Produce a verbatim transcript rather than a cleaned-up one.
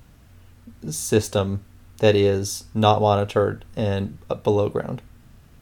system that is not monitored and below ground.